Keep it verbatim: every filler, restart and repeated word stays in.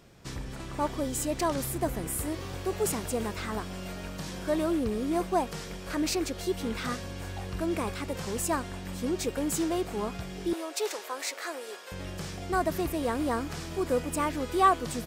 包括一些赵露思的粉丝都不想见到他了。和刘宇宁约会，他们甚至批评他，更改他的头像，停止更新微博，并用这种方式抗议，闹得沸沸扬扬，不得不加入第二部剧。